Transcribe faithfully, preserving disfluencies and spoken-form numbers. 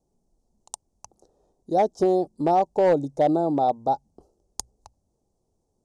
Yace mako likana maba.